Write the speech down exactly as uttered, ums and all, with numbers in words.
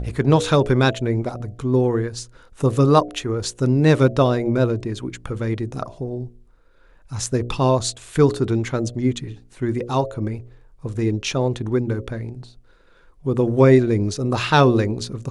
He could not help imagining that the glorious, the voluptuous, the never-dying melodies which pervaded that hall, as they passed, filtered and transmuted through the alchemy of the enchanted window panes, were the wailings and the howlings of the